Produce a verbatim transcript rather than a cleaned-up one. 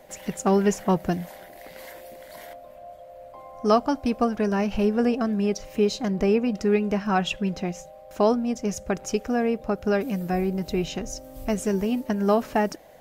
It's always open. Local people rely heavily on meat, fish, and dairy during the harsh winters. Fall meat is particularly popular and very nutritious, as the lean and low-fat